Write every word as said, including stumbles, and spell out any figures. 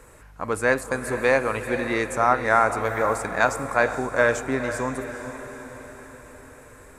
Aber selbst wenn es so wäre und ich würde dir jetzt sagen, ja, also wenn wir aus den ersten drei äh, Spielen nicht so und so,